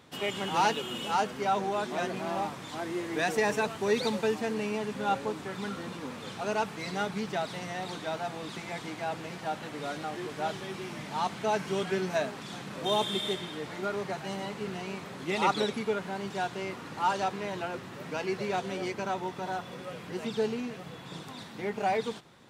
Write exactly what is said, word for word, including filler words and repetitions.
आज आज क्या हुआ क्या नहीं हुआ, वैसे ऐसा कोई कंपल्शन नहीं है जिसमें आपको स्टेटमेंट देनी हो। अगर आप देना भी चाहते हैं, वो ज़्यादा बोलती है ठीक है, आप नहीं चाहते बिगाड़ना उसके साथ, आपका जो दिल है वो आप लिख के दीजिए। कई बार वो कहते हैं कि नहीं ये आप लड़की को रखना नहीं चाहते, आज आपने गाली दी, आपने ये करा वो करा। Basically they try to